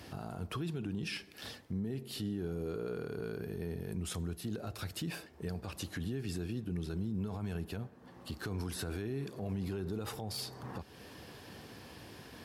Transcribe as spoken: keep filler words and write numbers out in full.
un tourisme de niche, mais qui euh, est, nous semble-t-il, attractif, et en particulier vis-à-vis de nos amis nord-américains, qui, comme vous le savez, ont migré de la France